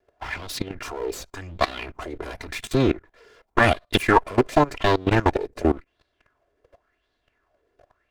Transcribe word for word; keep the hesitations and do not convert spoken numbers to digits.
healthier choice than buying prepackaged food. But if your options are limited to